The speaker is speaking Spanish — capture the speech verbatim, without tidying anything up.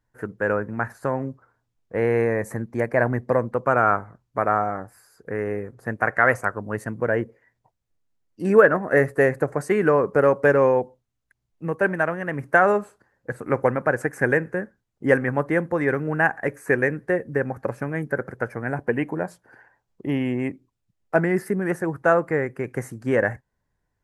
pero en Mason eh, sentía que era muy pronto para, para eh, sentar cabeza, como dicen por ahí. Y bueno, este, esto fue así, lo, pero, pero no terminaron enemistados, eso- lo cual me parece excelente. Y al mismo tiempo dieron una excelente demostración e interpretación en las películas. Y a mí sí me hubiese gustado que, que, que siguiera.